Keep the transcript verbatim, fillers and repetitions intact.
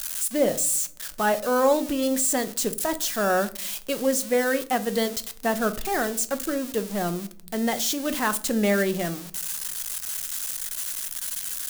this. By Earl being sent to fetch her, it was very evident that her parents approved of him and that she would have to marry him.